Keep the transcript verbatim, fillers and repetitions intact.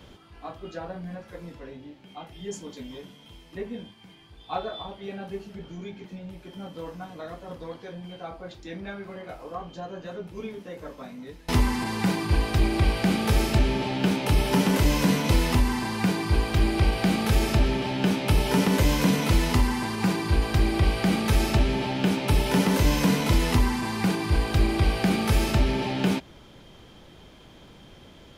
आपको ज़्यादा मेहनत करनी पड़ेगी, आप ये सोचेंगे। लेकिन अगर आप ये ना देखिए कि दूरी कितनी है, कितना दौड़ना है, लगातार दौड़ते रहेंगे तो आपका स्टेमिना भी बढ़ेगा और आप ज़्यादा से ज़्यादा दूरी भी तय कर पाएंगे।